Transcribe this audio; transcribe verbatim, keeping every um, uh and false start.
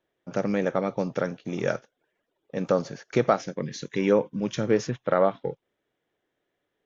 levantarme de la cama con tranquilidad. Entonces, ¿qué pasa con eso? Que yo muchas veces trabajo